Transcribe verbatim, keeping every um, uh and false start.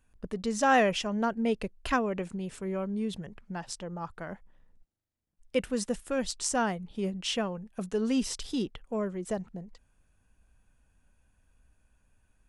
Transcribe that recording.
But the desire shall not make a coward of me for your amusement, Master Mocker." It was the first sign he had shown of the least heat or resentment.